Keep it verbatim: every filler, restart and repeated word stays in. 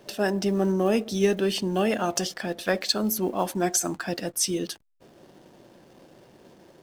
etwa indem man Neugier durch Neuartigkeit weckt und so Aufmerksamkeit erzielt.